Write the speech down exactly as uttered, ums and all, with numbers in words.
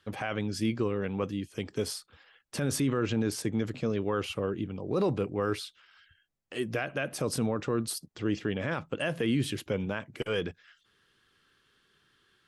of having Ziegler and whether you think this Tennessee version is significantly worse or even a little bit worse, that that tilts him more towards three, three and a half. But F A U's just been that good.